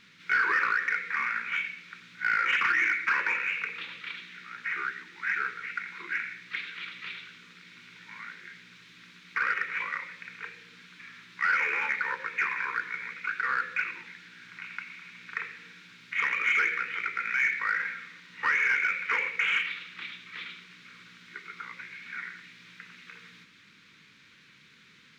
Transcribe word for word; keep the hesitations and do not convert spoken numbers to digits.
Their rhetoric at times has created problems, and I'm sure you will share this conclusion. My private file. I had a long talk with John Ehrlichman with regard to some of the statements that have been made by Whitehead and Phillips. Give the copy to him.